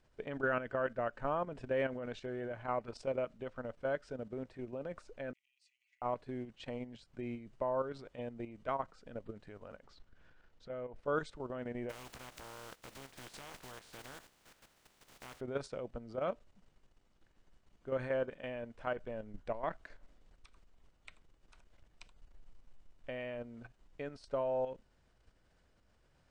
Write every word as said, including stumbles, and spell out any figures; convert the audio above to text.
the embryonic art dot com, and today I'm going to show you how to set up different effects in Ubuntu Linux and how to change the bars and the docks in Ubuntu Linux. So first we're going to need to open up our Ubuntu Software Center. After this opens up, go ahead and type in dock and install